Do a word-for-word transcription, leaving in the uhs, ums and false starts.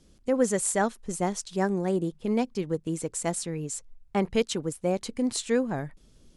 There was a self-possessed young lady connected with these accessories, and Pitcher was there to construe her.